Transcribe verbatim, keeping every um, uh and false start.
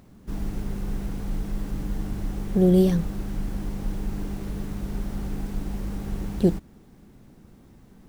รู้หรือยังหยุด